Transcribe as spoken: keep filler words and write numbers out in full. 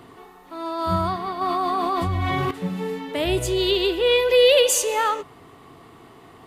北京理想